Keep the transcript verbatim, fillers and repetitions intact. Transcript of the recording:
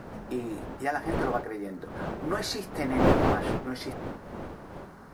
y ya la gente lo va creyendo. No existen enigmas, no existen